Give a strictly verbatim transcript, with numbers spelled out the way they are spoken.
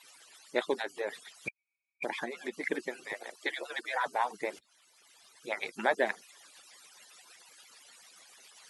ياخد هداف، فرحانين بفكرة إن تيري أونري بيلعب معاهم تاني. يعني مدى